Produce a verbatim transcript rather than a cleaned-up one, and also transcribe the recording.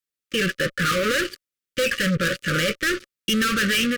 fils de taules, text en versaletes i noves eines